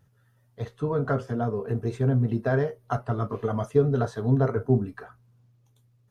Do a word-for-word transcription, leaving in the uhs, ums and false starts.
Estuvo encarcelado en prisiones militares hasta la proclamación de la Segunda República.